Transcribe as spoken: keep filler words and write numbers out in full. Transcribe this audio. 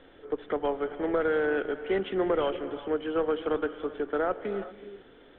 podstawowych. Numer pięć i numer osiem to jest Młodzieżowy Ośrodek Socjoterapii.